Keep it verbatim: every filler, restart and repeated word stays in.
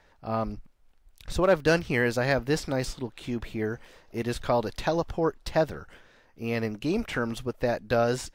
Um, so what I've done here is I have this nice little cube here. It is called a teleport tether. And in game terms, what that does